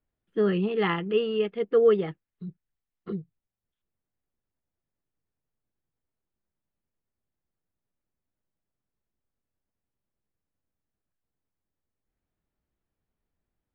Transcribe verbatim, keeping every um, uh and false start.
người hay là đi theo tour vậy?